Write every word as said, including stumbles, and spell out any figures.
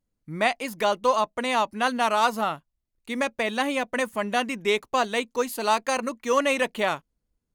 ਮੈਂ ਇਸ ਗੱਲ ਤੋਂ ਆਪਣੇ ਆਪ ਨਾਲ ਨਾਰਾਜ਼ ਹਾਂ ਕਿ ਮੈਂ ਪਹਿਲਾਂ ਹੀ ਆਪਣੇ ਫੰਡਾਂ ਦੀ ਦੇਖਭਾਲ ਲਈ ਕੋਈ ਸਲਾਹਕਾਰ ਨੂੰ ਕਿਉਂ ਨਹੀਂ ਰੱਖਿਆ।